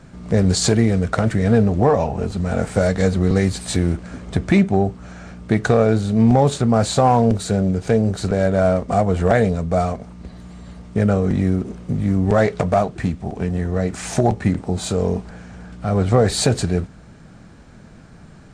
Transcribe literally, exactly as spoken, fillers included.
in the city, in the country, and in the world, as a matter of fact, as it relates to, to people, because most of my songs and the things that uh, I was writing about, you know, you, you write about people and you write for people, so I was very sensitive.